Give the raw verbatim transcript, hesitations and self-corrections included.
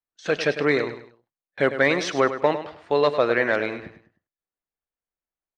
Such a thrill. Her veins were pumped full of adrenaline.